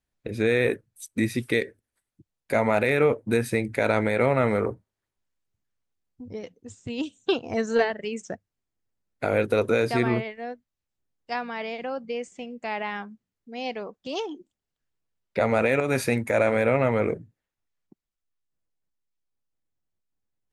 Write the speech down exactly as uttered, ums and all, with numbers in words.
Ese dice que camarero desencaramerónamelo. Eh, sí, es la risa. A ver, trata de decirlo. Camarero, camarero desencaramero. ¿Qué? Camarero desencaramerónamelo.